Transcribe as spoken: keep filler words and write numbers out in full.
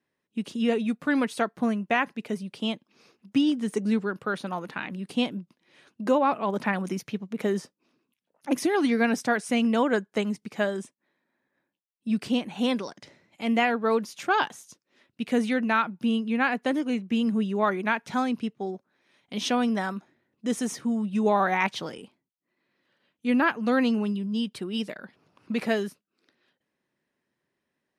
You, you you pretty much start pulling back because you can't be this exuberant person all the time. You can't go out all the time with these people because externally you're going to start saying no to things because you can't handle it. And that erodes trust because you're not being, you're not authentically being who you are. You're not telling people and showing them this is who you are actually. You're not learning when you need to either because